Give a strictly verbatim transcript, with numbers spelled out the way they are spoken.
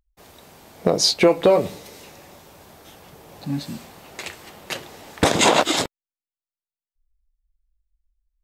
That's the job done. Awesome.